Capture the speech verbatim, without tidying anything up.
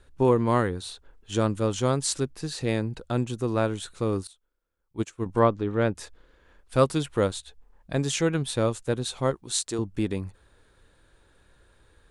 Poor Marius! Jean Valjean slipped his hand under the latter's clothes, which were broadly rent, felt his breast, and assured himself that his heart was still beating.